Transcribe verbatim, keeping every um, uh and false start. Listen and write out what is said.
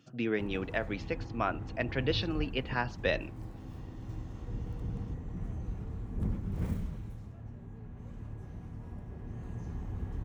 be renewed every six months, and traditionally it has been.